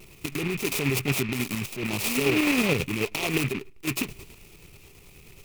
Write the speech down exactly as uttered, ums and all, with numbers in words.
let me take some responsibility for myself. Yeah. You know, I made the, it took